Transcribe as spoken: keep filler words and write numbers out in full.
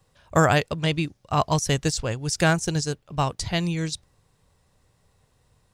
or I maybe I'll, I'll say it this way. Wisconsin is about ten years